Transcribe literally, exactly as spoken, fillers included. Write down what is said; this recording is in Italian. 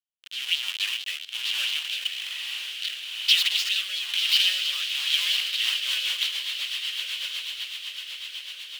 Ci spostiamo oltreoceano a New York.